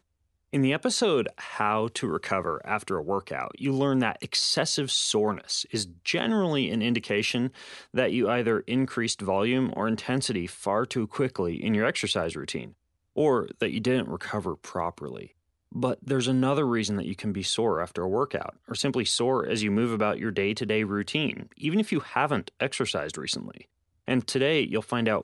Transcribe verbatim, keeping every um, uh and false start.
In the episode How to Recover After a Workout, you learn that excessive soreness is generally an indication that you either increased volume or intensity far too quickly in your exercise routine, or that you didn't recover properly. But there's another reason that you can be sore after a workout, or simply sore as you move about your day-to-day routine, even if you haven't exercised recently. And today, you'll find out